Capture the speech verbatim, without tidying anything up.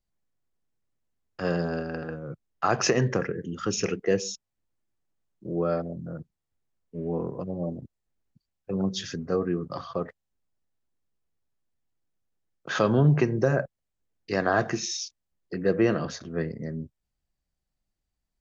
آه عكس انتر اللي خسر الكاس و و آه، الماتش في الدوري واتأخر. فممكن ده ينعكس إيجابيا أو سلبيا يعني.